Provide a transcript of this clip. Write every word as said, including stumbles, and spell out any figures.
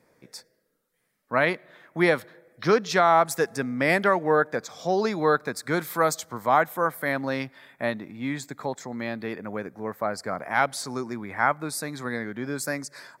right? We have good jobs that demand our work, that's holy work, that's good for us to provide for our family and use the cultural mandate in a way that glorifies God. Absolutely, we have those things. We're going to go do those things.